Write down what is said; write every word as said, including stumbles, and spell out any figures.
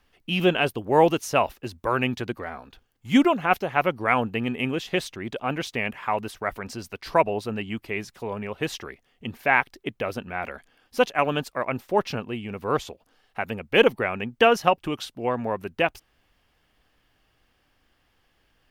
even as the world itself is burning to the ground. You don't have to have a grounding in English history to understand how this references the Troubles in the U K's colonial history. In fact, it doesn't matter. Such elements are unfortunately universal. Having a bit of grounding does help to explore more of the depth